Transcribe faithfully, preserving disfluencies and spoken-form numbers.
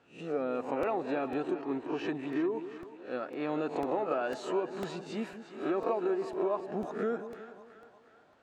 Puis, euh, enfin voilà, on se dit à bientôt pour une prochaine vidéo. Euh, et en attendant, bah, sois positif, il y a encore de l'espoir pour que